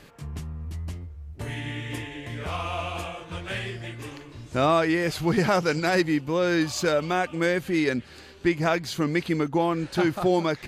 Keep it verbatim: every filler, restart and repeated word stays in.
Oh, yes, we are the Navy Blues. Uh, Mark Murphy and big hugs from Mickey McGuan, two former